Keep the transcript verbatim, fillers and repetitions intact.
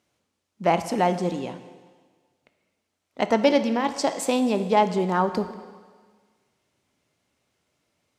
verso l'Algeria. La tabella di marcia segna il viaggio in auto